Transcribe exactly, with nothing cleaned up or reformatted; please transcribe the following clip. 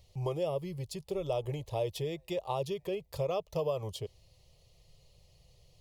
મને આવી વિચિત્ર લાગણી થાય છે કે આજે કંઈક ખરાબ થવાનું છે.